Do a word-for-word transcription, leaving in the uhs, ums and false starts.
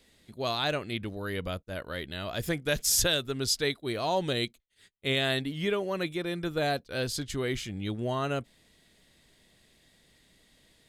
well, I don't need to worry about that right now. I think that's uh, the mistake we all make, and you don't want to get into that uh, situation. You want to